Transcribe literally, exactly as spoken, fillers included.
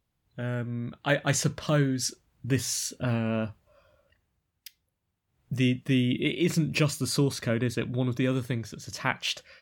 Um, I, I suppose this uh, the the it isn't just the source code, is it? One of the other things that's attached